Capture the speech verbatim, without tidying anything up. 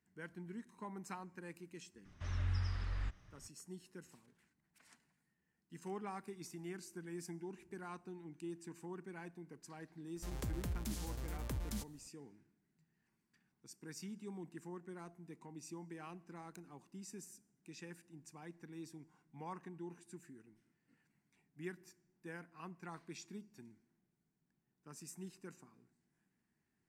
Werden Rückkommensanträge gestellt? Das ist nicht der Fall. Die Vorlage ist in erster Lesung durchberaten und geht zur Vorbereitung der zweiten Lesung zurück an die vorbereitende Kommission. Das Präsidium und die vorbereitende Kommission beantragen, auch dieses Geschäft in zweiter Lesung morgen durchzuführen. Wird der Antrag bestritten? Das ist nicht der Fall.